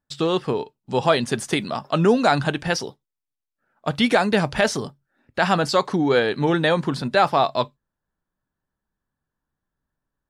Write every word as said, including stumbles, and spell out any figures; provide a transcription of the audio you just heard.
stået på, hvor høj intensiteten var. Og nogle gange har det passet. Og de gange, det har passet, der har man så kunne øh, måle nerveimpulsen derfra og